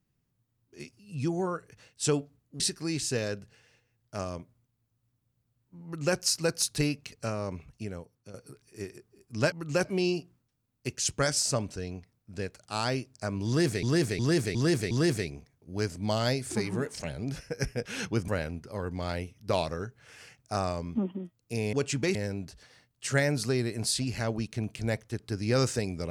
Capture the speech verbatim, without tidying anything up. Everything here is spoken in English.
Your so basically said, um, let's let's take um, you know uh, let let me express something that I am living living living living living with my favorite mm-hmm. friend, with friend or my daughter, um, mm-hmm. and what you basically and translate it and see how we can connect it to the other thing that